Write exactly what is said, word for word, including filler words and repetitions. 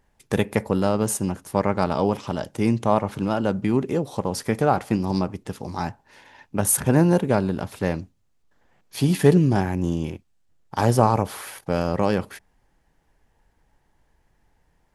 التركة كلها بس انك تتفرج على اول حلقتين تعرف المقلب بيقول ايه، وخلاص كده كده عارفين ان هما بيتفقوا معاه. بس خلينا نرجع للافلام. في فيلم يعني عايز اعرف آه، رأيك فيه.